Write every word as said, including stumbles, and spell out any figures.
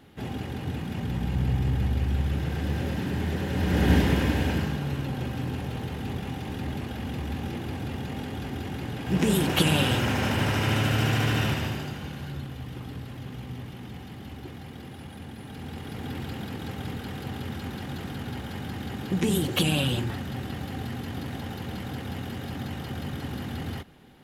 Be game.